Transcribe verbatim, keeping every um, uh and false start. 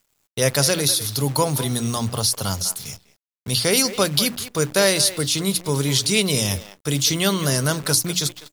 и оказались в другом временном пространстве. Михаил погиб, пытаясь починить повреждения, причиненные нам космическим